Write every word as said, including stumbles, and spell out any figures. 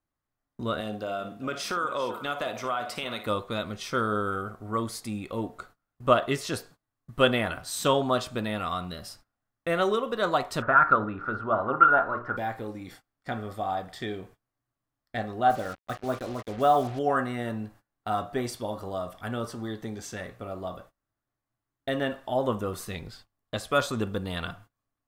and uh, mature oak, not that dry tannic oak, but that mature roasty oak. But it's just banana, so much banana on this, and a little bit of like tobacco leaf as well, a little bit of that like tobacco leaf kind of a vibe too, and leather, like like a, like a well worn in uh, baseball glove. I know it's a weird thing to say, but I love it. And then all of those things, especially the banana,